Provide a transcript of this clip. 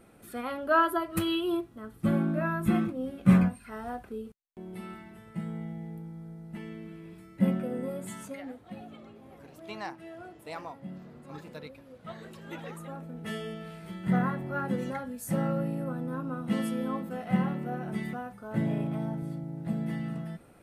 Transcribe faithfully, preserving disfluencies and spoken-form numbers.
Fangirls like me, now fangirls like me are happy. Cristina, te amo. Mamacita rica. Five quad, I love you so. You are not my home, so home forever. I'm five quad A F.